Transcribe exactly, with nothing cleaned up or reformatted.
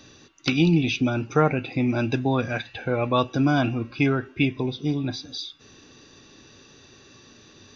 The Englishman prodded him and the boy asked her about the man who cured people's illnesses.